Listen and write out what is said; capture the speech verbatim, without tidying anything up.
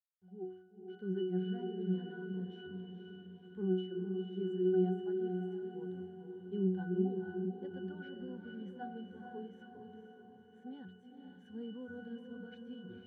что задержали меня на обочине. Впрочем, если бы я свалилась в воду и утонула, это тоже был бы не самый плохой исход. Смерть — своего рода освобождение.